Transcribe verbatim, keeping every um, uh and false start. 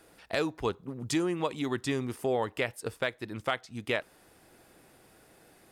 output. Doing what you were doing before gets affected. In fact, you get